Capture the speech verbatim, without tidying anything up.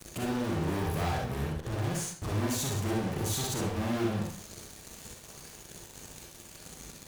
feeling a weird vibe, dude. Police, police just being, it's just a weird,